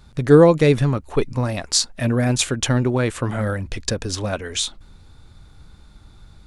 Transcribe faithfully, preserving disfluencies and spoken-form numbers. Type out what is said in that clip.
The girl gave him a quick glance, and Ransford turned away from her and picked up his letters.